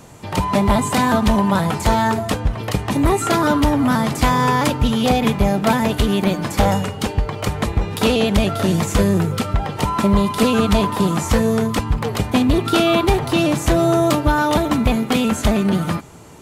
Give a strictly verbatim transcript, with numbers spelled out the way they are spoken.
Da na samu mata, na samu mata diyar da ba irinta. Ke nake so, ni ke nake so, ni ke nake so ba wanda bai sani.